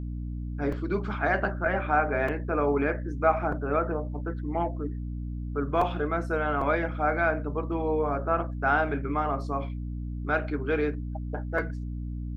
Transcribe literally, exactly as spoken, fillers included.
هيفيدوك في حياتك في اي حاجه. يعني انت لو لعبت سباحه، انت دلوقتي لو اتحطيت في موقف في البحر مثلا او اي حاجه، انت برضو هتعرف تتعامل بمعنى صح. مركب غرقت، تحتاج